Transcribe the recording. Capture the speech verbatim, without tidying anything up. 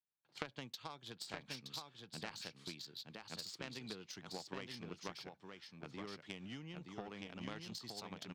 threatening targeted sanctions targeted and asset freezes, and, asset and suspending freezes, military cooperation with Russia, cooperation with and the Russia, European Union and the calling European an emergency Union summit in